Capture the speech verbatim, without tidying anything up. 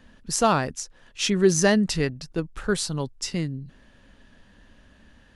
Besides, she resented the personal tin.